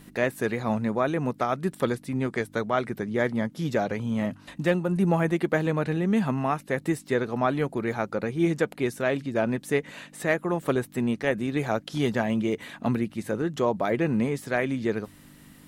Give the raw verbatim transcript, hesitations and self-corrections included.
कैद से रिहा होने वाले मुतादिद फलस्तीनियों के इस्तकबाल की तैयारियां की जा रही हैं। जंगबंदी मुआहदे के पहले मरहले में हमास तैंतीस यरगमालियों को रिहा कर रही है, जबकि इसराइल की जानिब से सैकड़ों फलस्तीनी कैदी रिहा किए जाएंगे। अमरीकी सदर जो बाइडेन ने इसराइली